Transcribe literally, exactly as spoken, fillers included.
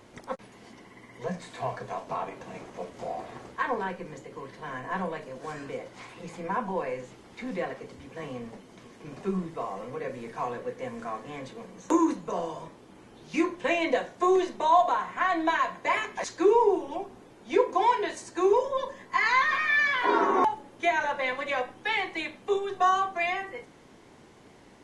Let's talk about Bobby playing football. I don't like it, Mister Coach Klein. I don't like it one bit. You see, my boy is too delicate to be playing foosball and whatever you call it with them gargantuans. Foosball? You playing the foosball behind my back? School? You going to school? Ah! Galloping with your fancy foosball friends.